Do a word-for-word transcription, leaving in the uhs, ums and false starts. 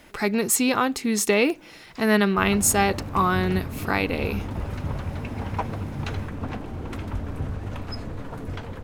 pregnancy on Tuesday, and then a mindset on Friday.